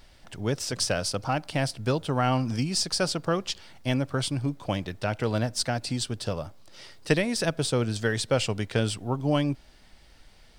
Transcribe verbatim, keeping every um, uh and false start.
with Success, a podcast built around the success approach and the person who coined it, Doctor Lynette Scott Tees Witilla. Today's episode is very special because we're going